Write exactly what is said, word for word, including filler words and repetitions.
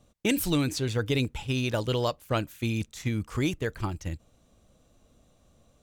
Influencers are getting paid a little upfront fee to create their content.